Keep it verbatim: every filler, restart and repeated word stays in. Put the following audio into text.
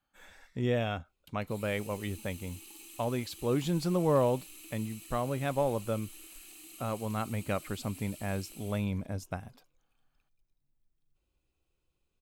Yeah. Michael Bay, what were you thinking? All the explosions in the world, and you probably have all of them, uh, will not make up for something as lame as that.